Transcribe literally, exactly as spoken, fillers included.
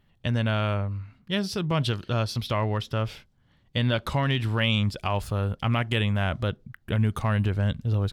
And then, um, yeah, it's a bunch of uh, some Star Wars stuff. And the Carnage Reigns Alpha. I'm not getting that, but a new Carnage event is always